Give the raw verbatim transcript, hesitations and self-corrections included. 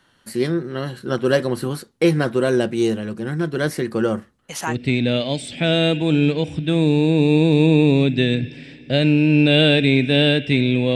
Si bien no es natural como si vos, es natural la piedra, lo que no es natural es el color. Exacto. قتل أصحاب الأخدود النار ذات الوقود